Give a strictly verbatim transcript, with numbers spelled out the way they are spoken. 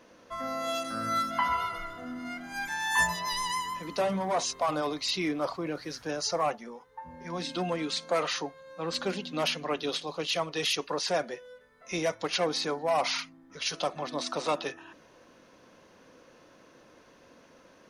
Вітаємо вас, пане Олексію, на хвилях ес бе ес Радіо. І ось думаю, спершу розкажіть нашим радіослухачам дещо про себе і як почався ваш, якщо так можна сказати,